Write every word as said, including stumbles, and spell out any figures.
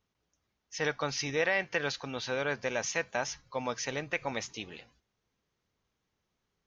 Se lo considera entre los conocedores de las setas como excelente comestible.